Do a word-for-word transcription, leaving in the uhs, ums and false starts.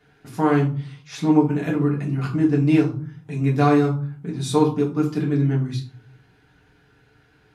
Ephraim, Shlomo ben Edward, and Rechmir Daniel ben Gedaliah. May their souls be uplifted and may their memories